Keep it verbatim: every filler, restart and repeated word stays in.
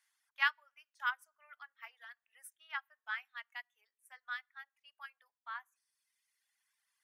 क्या बोलते चार सौ करोड़ और भाईजान, रिस्की या फिर बाएं हाथ का खेल, Salman Khan three point two पास।